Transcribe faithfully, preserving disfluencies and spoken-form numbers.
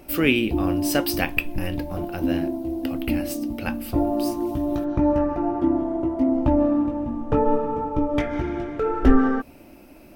free on Substack and on other podcast platforms.